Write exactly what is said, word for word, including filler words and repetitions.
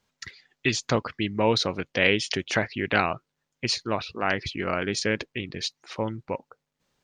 It took me most of the day to track you down. It's not like you're listed in the phone book.